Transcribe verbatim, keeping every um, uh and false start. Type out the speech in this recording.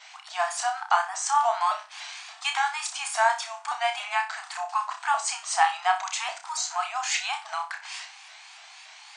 Já jsem Anna Solomon. jedenáctého ponedeljak drugog prosinca i na početku smo još jednog